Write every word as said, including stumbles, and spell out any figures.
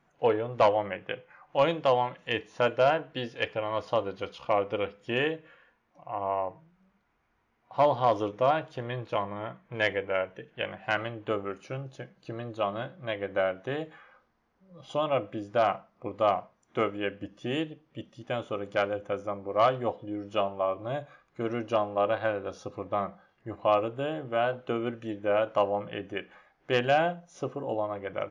oyun davam edir. Oyun davam etsə də biz ekrana sadəcə çıxardırıq ki, hal-hazırda kimin canı nə qədərdir? Yəni, həmin dövr üçün kimin canı nə qədərdir? Sonra bizdə burada dövriyə bitir. Bitdikdən sonra gəlir təzədən bura, yoxlayır canlarını. Görür canları hələ də sıfırdan yuxarıdır və dövr birdə davam edir. Belə sıfır olana qədər.